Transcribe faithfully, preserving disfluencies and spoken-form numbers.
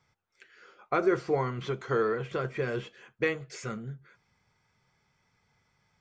Other forms occur, such as Bengtsson.